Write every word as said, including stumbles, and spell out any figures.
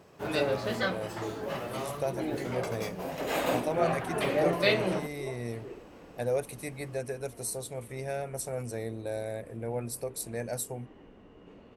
بتاعتك وقيمتها يعني. فطبعا اكيد تقدر في ادوات كتير جدا تقدر تستثمر فيها، مثلا زي ال- اللي هو الستوكس اللي هي الاسهم.